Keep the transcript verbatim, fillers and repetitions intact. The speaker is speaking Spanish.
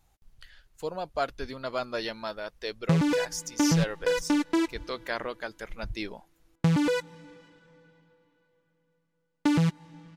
Forma parte de una banda llamada The Broadcasting Service, que toca rock alternativo.